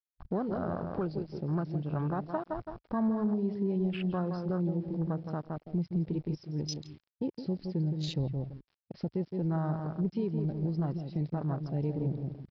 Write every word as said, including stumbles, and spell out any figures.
Он э, пользуется мессенджером WhatsApp, по-моему, если я не ошибаюсь, да, у него был WhatsApp, мы с ним переписывались. И, собственно, все. Соответственно, где ему узнать всю информацию о регуле?